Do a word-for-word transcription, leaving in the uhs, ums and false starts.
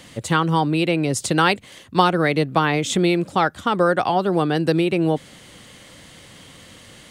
A town hall meeting is tonight, moderated by Shamim Clark Hubbard, alderwoman. The meeting will